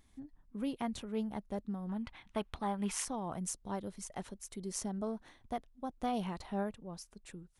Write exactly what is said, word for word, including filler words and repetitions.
Re-entering at that moment, they plainly saw, in spite of his efforts to dissemble, that what they had heard was the truth.